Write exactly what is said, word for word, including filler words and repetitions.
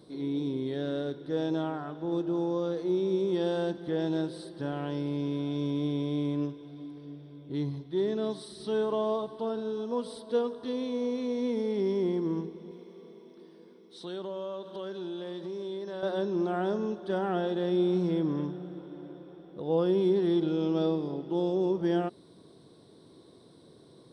إياك نعبد وإياك نستعين اهدنا الصراط المستقيم صراط الذين أنعمت عليهم غير المغضوب عليهم